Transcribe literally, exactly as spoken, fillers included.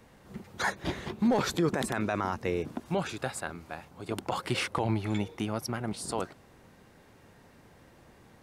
Most jut eszembe, Máté. Most jut eszembe, hogy a Bakis community az már nem is szólt